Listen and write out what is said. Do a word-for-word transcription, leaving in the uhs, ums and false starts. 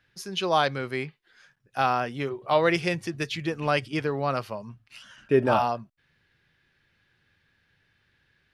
in July movie. Uh, you already hinted that you didn't like either one of them. Did not. Um,